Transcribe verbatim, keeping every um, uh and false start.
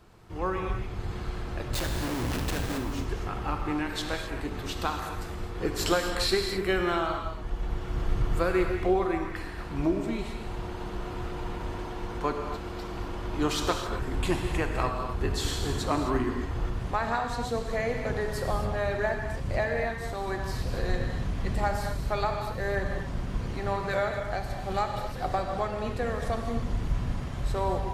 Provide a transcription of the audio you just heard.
Worry at technology, technology. I've been expecting it to start. It's like sitting in a very boring movie, but you're stuck there. You can't get out. It's it's unreal. My house is okay, but it's on the red area, so it's uh, it has collapsed. Uh, you know, the earth has collapsed about one meter or something. So